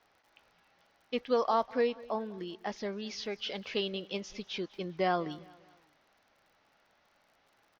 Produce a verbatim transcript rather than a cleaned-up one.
It will operate only as a research and training institute in Delhi.